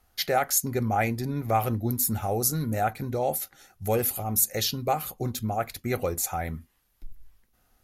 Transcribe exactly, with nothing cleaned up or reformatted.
Stärksten Gemeinden waren Gunzenhausen, Merkendorf, Wolframs-Eschenbach und Markt Berolzheim.